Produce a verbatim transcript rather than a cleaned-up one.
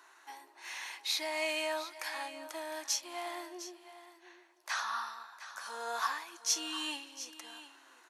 谁又看得见？他可还记得